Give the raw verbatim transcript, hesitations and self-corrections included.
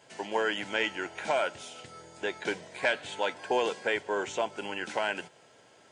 from where you made your cuts that could catch like toilet paper or something when you're trying to